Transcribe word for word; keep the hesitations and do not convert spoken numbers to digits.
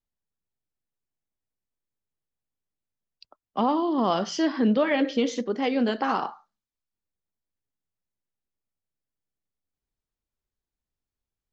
哦，是很多人平时不太用得到。